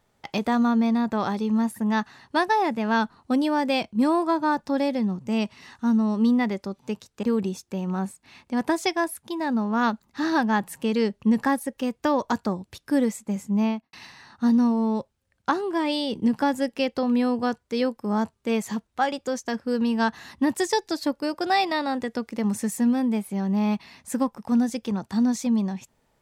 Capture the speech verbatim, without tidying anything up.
枝豆などありますが、我が家ではお庭でみょうがが取れるので、あのみんなで取ってきて料理しています。で、私が好きなのは母がつけるぬか漬けと、あとピクルスですね。あの案外ぬか漬けとみょうがってよくあって、さっぱりとした風味が夏ちょっと食欲ないななんて時でも進むんですよね。すごくこの時期の楽しみの一